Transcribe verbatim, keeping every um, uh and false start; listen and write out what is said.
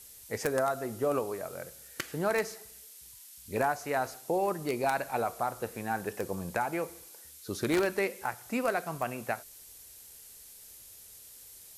Ese debate yo lo voy a ver. Señores, gracias por llegar a la parte final de este comentario. Suscríbete, activa la campanita